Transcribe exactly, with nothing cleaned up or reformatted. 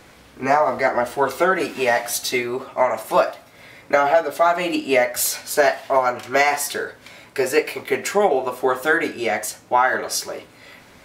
Now I've got my four thirty E X two on a foot. Now I have the five eighty E X set on master because it can control the four thirty E X wirelessly.